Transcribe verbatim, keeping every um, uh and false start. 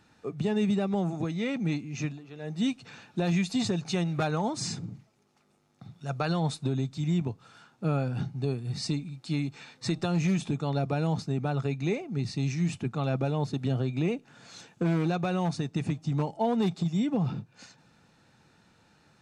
Bien évidemment, vous voyez, mais je, je l'indique, la justice, elle tient une balance, la balance de l'équilibre. Euh, de, c'est, qui est, c'est injuste quand la balance n'est mal réglée, mais c'est juste quand la balance est bien réglée. Euh, la balance est effectivement en équilibre.